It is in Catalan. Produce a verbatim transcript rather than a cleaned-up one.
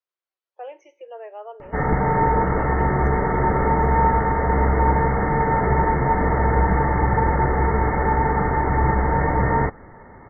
Cal insistir una vegada més.